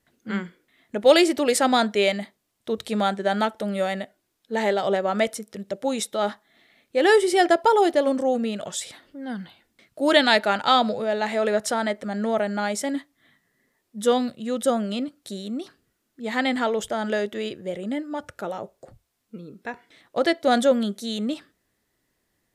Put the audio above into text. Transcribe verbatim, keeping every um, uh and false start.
Mm. No poliisi tuli saman tien tutkimaan tätä Naktongjoen lähellä olevaa metsittynyttä puistoa ja löysi sieltä paloitellun ruumiin osia. No niin. Kuuden aikaan aamuyöllä he olivat saaneet tämän nuoren naisen, Jong Yuzongin, kiinni, ja hänen hallustaan löytyi verinen matkalaukku. Niinpä. Otettuaan Jongin kiinni,